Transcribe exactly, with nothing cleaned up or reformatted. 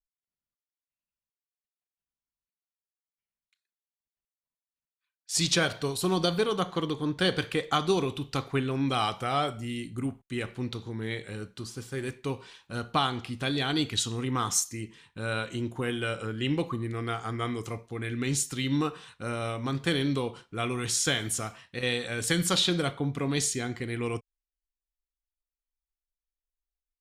Sì, certo, sono davvero d'accordo con te perché adoro tutta quell'ondata di gruppi, appunto come eh, tu stesso hai detto, eh, punk italiani che sono rimasti eh, in quel eh, limbo, quindi non andando troppo nel mainstream, eh, mantenendo la loro essenza e eh, senza scendere a compromessi anche nei loro